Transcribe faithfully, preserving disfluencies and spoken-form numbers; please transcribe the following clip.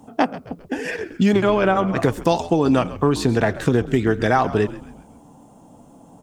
You know, and I'm like a thoughtful enough person that I could have figured that out, but it